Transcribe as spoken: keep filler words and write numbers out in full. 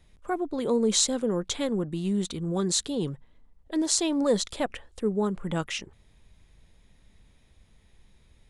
probably only seven or ten would be used in one scheme, and the same list kept through one production.